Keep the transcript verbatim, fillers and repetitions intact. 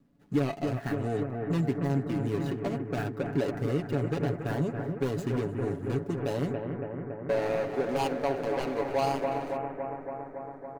Do ở hạ nguồn nên Việt Nam chịu nhiều sức ép và có lợi thế trong các đàm phán về sử dụng nguồn nước quốc tế. Việt Nam trong thời gian vừa qua